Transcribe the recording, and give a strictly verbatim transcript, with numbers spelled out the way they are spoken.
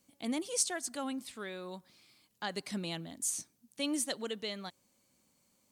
And then he starts going through uh, the commandments, things that would have been like